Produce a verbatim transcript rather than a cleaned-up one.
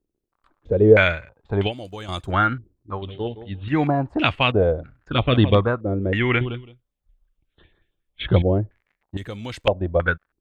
J'étais allé, euh, j'étais allé voir mon boy Antoine l'autre jour, puis il dit « Yo man, tu sais l'affaire de, tu sais l'affaire des bobettes dans le maillot là? » Je suis comme « Ouais. » Il est comme « Moi, je porte des bobettes